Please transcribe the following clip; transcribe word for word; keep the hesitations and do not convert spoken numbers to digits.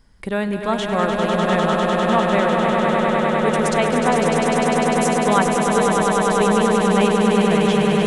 Could only blush horribly and murmur, not very, which was taken by the wife, to be merely made in the image.